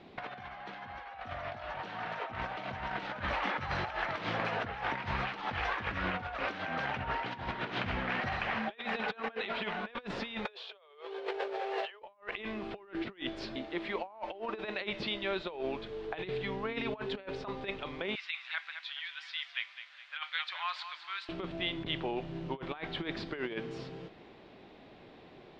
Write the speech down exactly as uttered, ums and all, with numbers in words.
If you've never seen the show, you are in for a treat. If you are older than eighteen years old, and if you really want to have something amazing happen to you this evening, then I'm going to ask the first fifteen people who would like to experience